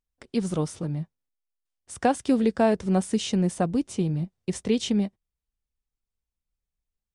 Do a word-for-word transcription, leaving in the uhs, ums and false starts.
и взрослыми. Сказки увлекают в насыщенной событиями и встречами